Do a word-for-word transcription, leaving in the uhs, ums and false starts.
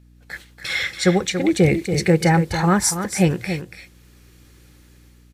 So what you're going to do is go down past the pink